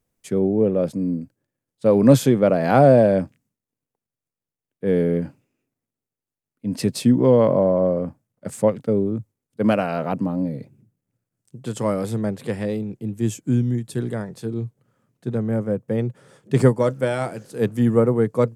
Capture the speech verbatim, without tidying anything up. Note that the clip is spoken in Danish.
show, eller sådan, så undersøge, hvad der er af øh, initiativer og af folk derude. Dem er der ret mange af. Det tror jeg også, at man skal have en, en vis ydmyg tilgang til det der med at være et band. Det kan jo godt være, at, at vi i Runaway godt